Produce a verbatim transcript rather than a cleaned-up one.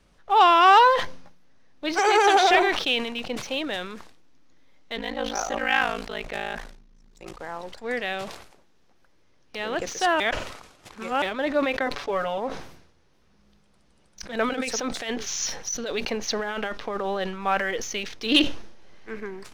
Aww! We just need some sugarcane and you can tame him. And then he'll just sit around like a weirdo. Yeah, let's uh... Okay, I'm gonna go make our portal. And I'm gonna make some fence so that we can surround our portal in moderate safety. Mm-hmm.